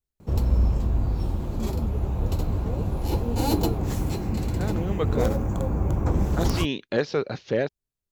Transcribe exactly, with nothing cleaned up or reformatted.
Caramba, cara. Assim, essa a festa